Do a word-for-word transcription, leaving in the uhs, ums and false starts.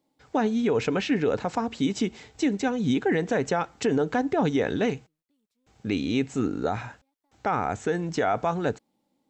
万一有什么事惹他发脾气，竟将一个人在家只能干掉眼泪。李子啊，大森家帮了